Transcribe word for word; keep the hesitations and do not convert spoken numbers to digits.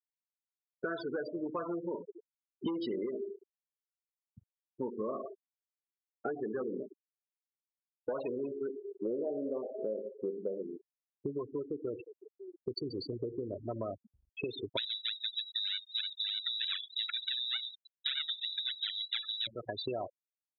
但是在事故发生后，因检验符合安全标准的，保险公司仍然应当来给付保险金。如果说这个是自己先决定的，那么确实还是要